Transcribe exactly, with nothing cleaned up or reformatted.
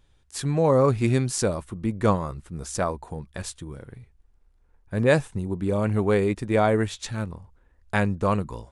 Tomorrow he himself would be gone from the Salcombe estuary, and Ethne would be on her way to the Irish Channel and Donegal.